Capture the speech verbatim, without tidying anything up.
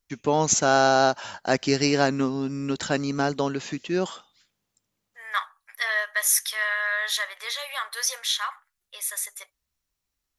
Tu penses à acquérir un, au- autre animal dans le futur? Non, euh, parce que j'avais déjà eu un deuxième chat et ça s'était